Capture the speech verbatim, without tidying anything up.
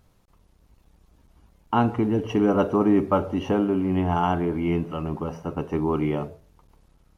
Anche gli acceleratori di particelle lineari rientrano in questa categoria.